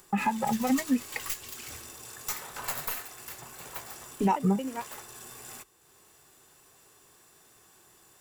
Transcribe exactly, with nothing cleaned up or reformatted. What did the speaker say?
حد اكبر منك. لا ما